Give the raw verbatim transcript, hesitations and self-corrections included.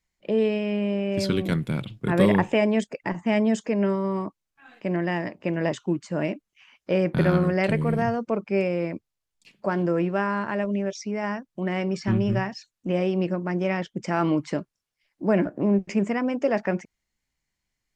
¿Qué Eh, suele cantar? De a ver, todo. hace años, que- hace años que no, que no la, que no la escucho, ¿eh? Eh, Ah, pero la he ok. recordado porque cuando iba a la universidad, una de mis Ujú. amigas, de ahí mi compañera, la escuchaba mucho. Bueno, mm, sinceramente las canciones